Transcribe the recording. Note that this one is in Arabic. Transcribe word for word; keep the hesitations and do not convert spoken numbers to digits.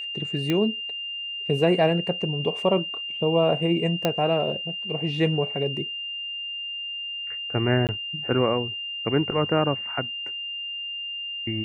في التلفزيون، زي اعلان الكابتن ممدوح فرج، اللي هو هي انت تعالى روح الجيم والحاجات دي. تمام، حلو قوي. طب انت بقى تعرف حد